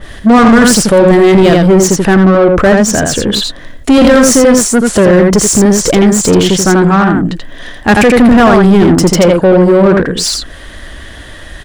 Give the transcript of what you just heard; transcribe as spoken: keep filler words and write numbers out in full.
more merciful than any of his ephemeral predecessors, Theodosius the Third dismissed Anastasius unharmed, after compelling him to take holy orders.